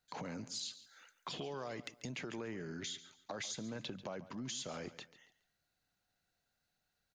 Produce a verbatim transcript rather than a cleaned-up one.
sequence, chlorite interlayers are cemented by brucite